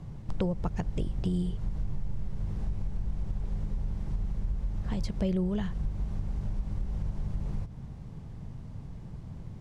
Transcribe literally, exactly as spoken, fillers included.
ตัวปกติดีใครจะไปรู้ล่ะ